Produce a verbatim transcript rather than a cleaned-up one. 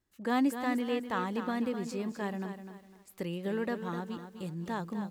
അഫ്ഗാനിസ്ഥാനിലെ താലിബാന്റെ വിജയം കാരണം സ്ത്രീകളുടെ ഭാവി എന്താകുമോ?